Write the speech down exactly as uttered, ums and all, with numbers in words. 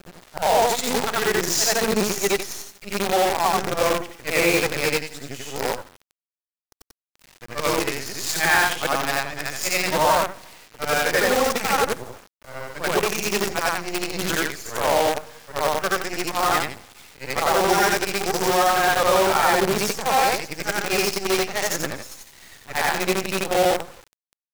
two hundred seventy-six people on the boat today have made it to the shore. The boat is smashed on that sandbar, but everyone's accounted for. Nobody even got any injuries. They're all, they're all perfectly fine. If I were one of the people who are on that boat, I would be surprised. It's not amazingly a pessimist. How many people